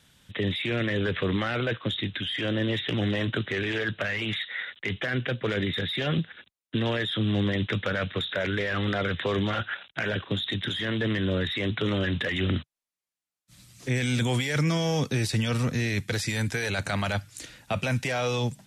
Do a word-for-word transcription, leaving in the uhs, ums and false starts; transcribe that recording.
La intención es reformar la Constitución en este momento que vive el país de tanta polarización. No es un momento para apostarle a una reforma a la Constitución de mil novecientos noventa y uno. El gobierno, eh, señor eh, presidente de la Cámara, ha planteado